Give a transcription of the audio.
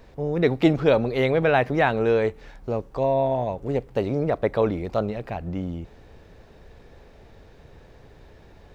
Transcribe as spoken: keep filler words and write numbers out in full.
โอ้เดี๋ยวกูกินเผื่อมึงเองไม่เป็นไรทุกอย่างเลยแล้วก็แต่ยิ่งอยากไปเกาหลีตอนนี้อากาศดี